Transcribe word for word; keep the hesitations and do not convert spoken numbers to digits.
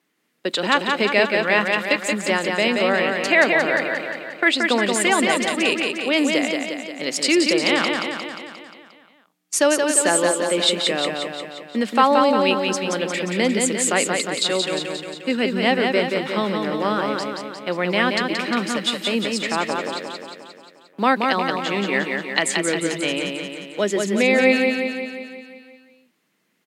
But you'll have to pick up and raft your fixings down to Bangor in a terrible hurry. Pershing's going to sail next week, Wednesday, and it's Tuesday now. So it was settled that they should go, and the following week was one of tremendous excitement to the children, who had never been from home in their lives, and were now to become such famous travelers. Mark Elmer, Junior, as he wrote his name, was as merry